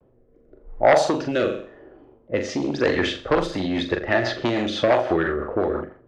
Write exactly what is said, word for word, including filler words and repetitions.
Also to note, it seems that you're supposed to use the Tascam software to record.